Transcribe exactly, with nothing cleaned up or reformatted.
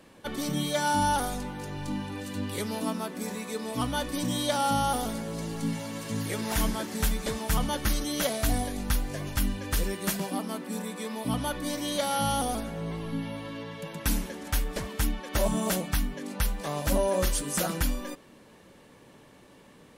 Oh, oh, choosang.